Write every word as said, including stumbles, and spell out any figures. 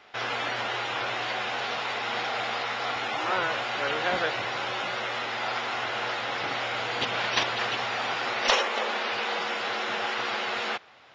Alright, there you have it.